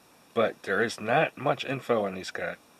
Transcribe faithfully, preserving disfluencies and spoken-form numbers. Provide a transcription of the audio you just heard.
but there is not much info on these guys.